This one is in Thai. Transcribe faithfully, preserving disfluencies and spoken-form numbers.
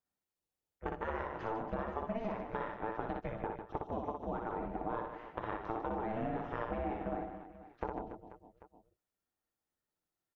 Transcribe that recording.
มันอาหารเขาร้านเขาไม่ได้ใหญ่มากนะเขาจะเป็นแบบครอบครัวครอบครัวหน่อยแต่ว่าอาหารเขาอร่อยเลยราคาไม่แพงด้วยครับผม